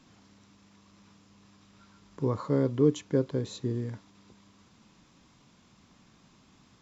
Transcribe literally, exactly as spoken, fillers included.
плохая дочь пятая серия